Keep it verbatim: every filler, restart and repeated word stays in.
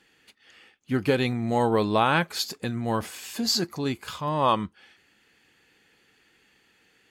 You're getting more relaxed and more physically calm.